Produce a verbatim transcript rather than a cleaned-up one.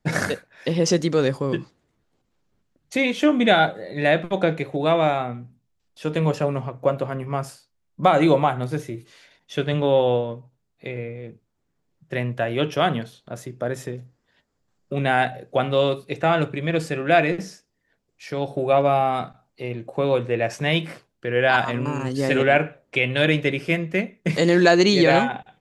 E- Es ese tipo de juego. Sí, yo, mira, en la época que jugaba, yo tengo ya unos cuantos años más. Va, digo más, no sé si. Yo tengo eh, treinta y ocho años, así parece. Una, cuando estaban los primeros celulares, yo jugaba el juego el de la Snake, pero era en Ah, un ya, ya. celular que no era inteligente En el y ladrillo, ¿no? era.